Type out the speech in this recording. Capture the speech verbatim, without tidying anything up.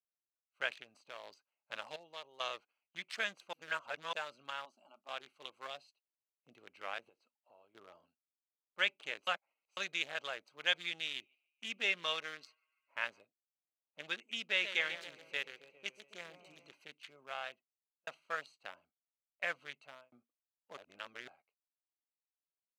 fresh installs, and a whole lot of love, you transform one hundred thousand miles and a body full of rust into a drive that's all your own. Brake kits, L E D headlights, whatever you need, eBay Motors has it. And with eBay Guaranteed Fit, it's guaranteed to fit your ride the first time, every time, or the number you back.